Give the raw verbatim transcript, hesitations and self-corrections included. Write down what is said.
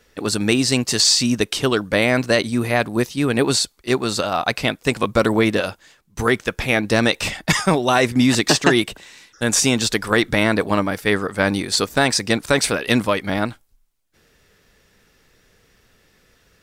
It was amazing to see the killer band that you had with you, and it was, it was. Uh, I can't think of a better way to break the pandemic live music streak than seeing just a great band at one of my favorite venues. So thanks again. Thanks for that invite, man.